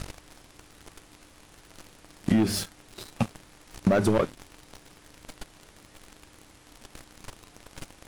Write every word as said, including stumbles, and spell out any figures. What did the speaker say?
Isso. Mais um.